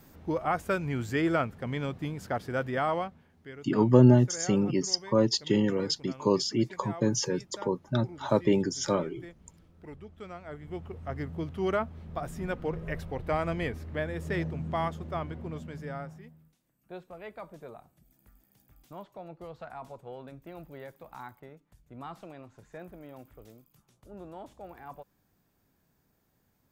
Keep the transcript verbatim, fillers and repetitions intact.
The overnight thing is quite generous because it compensates for not having a salary. Produto ng agricultura paasina por exportar na mes. Ben aceita um passo também que nos mesiasi. Dus para recapitular, nós como Curaçao Airport Holding tem um projeto aqui de mais ou menos sessenta milhões de florim, onde nós como Airport